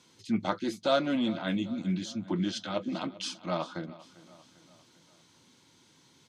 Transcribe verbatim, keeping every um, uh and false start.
ist in Pakistan und in einigen indischen Bundesstaaten Amtssprache.